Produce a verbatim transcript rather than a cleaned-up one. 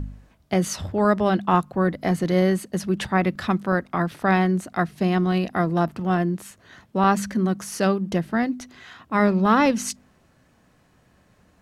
as horrible and awkward as it is, as we try to comfort our friends, our family, our loved ones, loss can look so different. Our lives